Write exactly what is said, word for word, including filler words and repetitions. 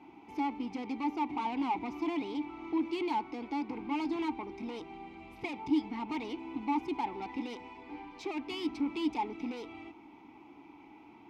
विजय दिवस पालन अवसर में पुटिन अत्यंत दुर्बल जना पड़ुथिले। से ठीक भाव में बसी पारु नथिले, छोटे छोटे चलुथिले।